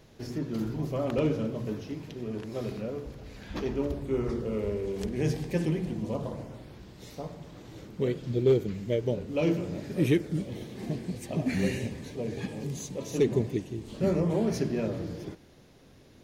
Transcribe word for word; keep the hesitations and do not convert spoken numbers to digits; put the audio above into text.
de Louvain, Leuven en Belgique, Louvain-la-Neuve, et donc euh, l'Université catholique de Louvain, pardon. Ça oui, de Leuven, mais bon. Leuven. Je... C'est compliqué. Non, non, non, c'est bien.